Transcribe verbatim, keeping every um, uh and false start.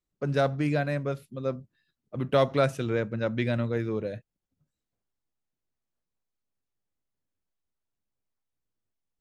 पंजाबी गाने बस मतलब अभी टॉप क्लास चल रहा है, पंजाबी गानों का ही जोर है।